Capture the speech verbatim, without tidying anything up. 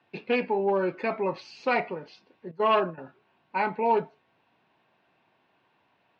These people were a couple of cyclists, a gardener. I employed